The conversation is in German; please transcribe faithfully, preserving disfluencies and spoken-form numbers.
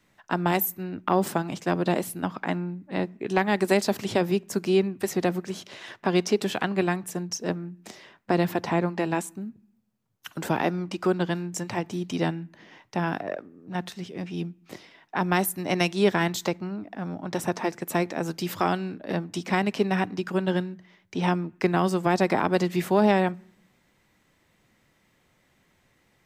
am meisten auffangen. Ich glaube, da ist noch ein äh, langer gesellschaftlicher Weg zu gehen, bis wir da wirklich paritätisch angelangt sind ähm, bei der Verteilung der Lasten. Und vor allem die Gründerinnen sind halt die, die dann da äh, natürlich irgendwie am meisten Energie reinstecken. Ähm, und das hat halt gezeigt, also die Frauen, äh, die keine Kinder hatten, die Gründerinnen, die haben genauso weitergearbeitet wie vorher.